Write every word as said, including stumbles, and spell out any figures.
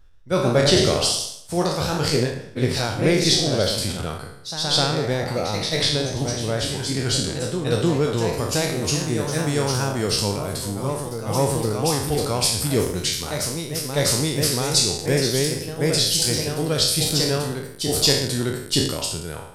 Welkom bij Chipcast. Voordat we gaan beginnen wil ik graag Medisch Onderwijsadvies bedanken. Samen werken we aan excellent beroepsonderwijs voor iedere student. En dat doen we door praktijkonderzoek in het M B O en H B O-scholen uit te voeren, waarover we mooie podcasts en videoproducties maken. Kijk voor meer informatie op w w w punt medisch onderwijsadvies punt n l of check natuurlijk chipcast punt n l.